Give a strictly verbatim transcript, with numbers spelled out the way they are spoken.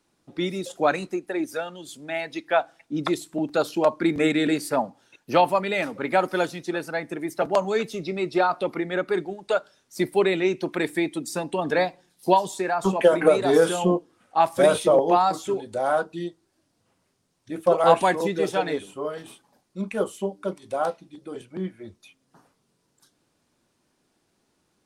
Pires, quarenta e três anos, médica e disputa sua primeira eleição. João Famileno, obrigado pela gentileza da entrevista. Boa noite. De imediato, a primeira pergunta. Se for eleito prefeito de Santo André, qual será a sua primeira ação à frente do Passo oportunidade de falar a partir sobre de janeiro, as eleições em que eu sou candidato de dois mil e vinte?